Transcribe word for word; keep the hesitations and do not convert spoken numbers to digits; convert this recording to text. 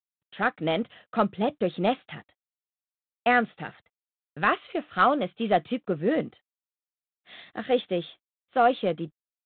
Chuck nennt, komplett durchnässt hat. Ernsthaft, was für Frauen ist dieser Typ gewöhnt? Ach richtig, solche, die